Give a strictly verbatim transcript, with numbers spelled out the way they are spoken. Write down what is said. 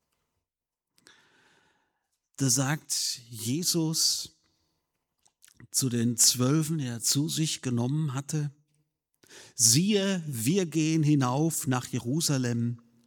Da sagt Jesus zu den Zwölfen, die er zu sich genommen hatte: Siehe, wir gehen hinauf nach Jerusalem